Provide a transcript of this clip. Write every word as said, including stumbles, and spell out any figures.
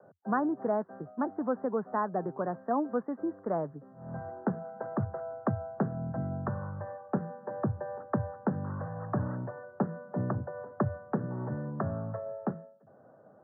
Minecraft, mas se você gostar da decoração, você se inscreve.